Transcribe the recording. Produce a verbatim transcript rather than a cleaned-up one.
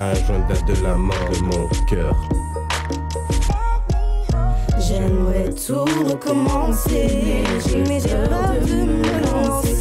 Agenda de la mort de mon cœur. J'aimerais tout recommencer, mais j'ai peur de me lancer.